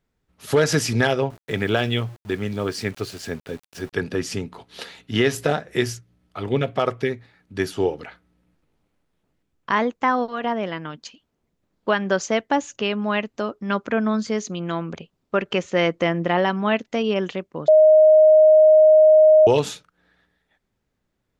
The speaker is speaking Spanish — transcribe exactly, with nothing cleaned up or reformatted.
fue asesinado en el año de mil novecientos setenta y cinco. Y esta es alguna parte de su obra. Alta hora de la noche. Cuando sepas que he muerto, no pronuncies mi nombre, porque se detendrá la muerte y el reposo. Voz